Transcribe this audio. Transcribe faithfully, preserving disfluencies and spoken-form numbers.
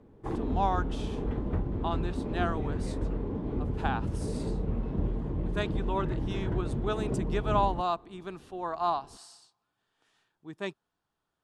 to march on this narrowest of paths. We thank you, Lord, that he was willing to give it all up even for us. We thank